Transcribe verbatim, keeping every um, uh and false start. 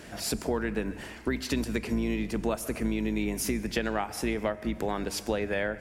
supported and reached into the community to bless the community and see the generosity of our people on display there.